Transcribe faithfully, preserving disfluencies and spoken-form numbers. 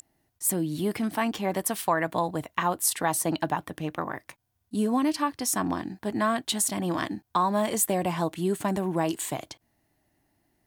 so you can find care that's affordable without stressing about the paperwork. You want to talk to someone, but not just anyone. Alma is there to help you find the right fit.